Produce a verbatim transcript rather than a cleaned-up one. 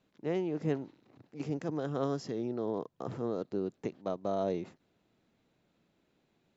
then you can you can come my house and you know offer to take baba if